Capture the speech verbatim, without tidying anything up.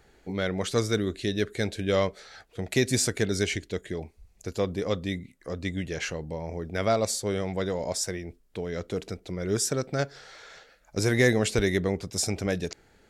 mert most az derül ki egyébként, hogy a két visszakérdezésig tök jó. Tehát addig, addig, addig ügyes abban, hogy ne válaszoljon, vagy azt szerint tolja a történetet, mert ő szeretne. Azért Gergely most eléggé bemutatta szerintem egyet